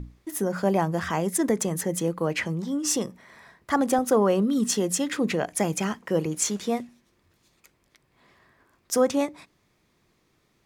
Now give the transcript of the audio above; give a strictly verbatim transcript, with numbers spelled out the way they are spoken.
妻子和两个孩子的检测结果呈阴性，他们将作为密切接触者在家隔离七天。昨天